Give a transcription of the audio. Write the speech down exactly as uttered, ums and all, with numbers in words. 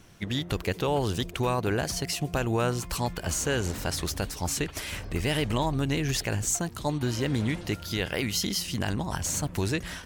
Rugby, top quatorze, victoire de la section paloise trente à seize face au Stade Français. Des Verts et Blancs menés jusqu'à la cinquante-deuxième minute et qui réussissent finalement à s'imposer